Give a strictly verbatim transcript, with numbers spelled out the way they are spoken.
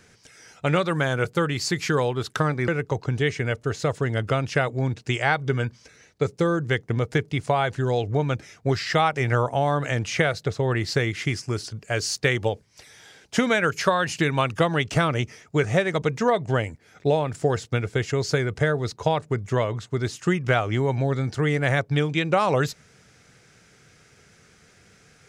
Another man, a thirty-six-year-old, is currently in critical condition after suffering a gunshot wound to the abdomen. The third victim, a fifty-five-year-old woman, was shot in her arm and chest. Authorities say she's listed as stable. Two men are charged in Montgomery County with heading up a drug ring. Law enforcement officials say the pair was caught with drugs with a street value of more than three point five million dollars.